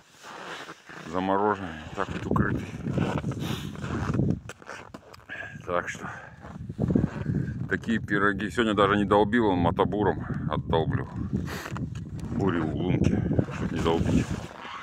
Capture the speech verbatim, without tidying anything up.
заморожений, так от укритий. Так что такие пироги. Сегодня даже не долбил, он мотобуром отдолблю. Бурил в лунке, чтобы не долбить.